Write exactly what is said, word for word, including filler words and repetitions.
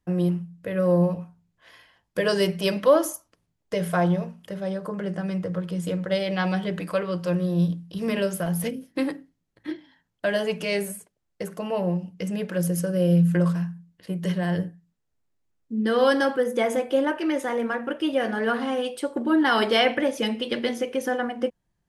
también, pero, pero de tiempos te fallo, te fallo completamente porque siempre nada más le pico al botón y, y me los hace. Ahora sí que es, es como, es mi proceso de floja, literal. No, no, pues ya sé qué es lo que me sale mal porque yo no los he hecho como en la olla de presión que yo pensé que solamente